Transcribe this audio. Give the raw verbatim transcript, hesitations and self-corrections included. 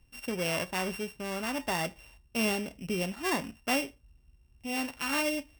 to wear if I was just rolling out of bed and being hun, right? And I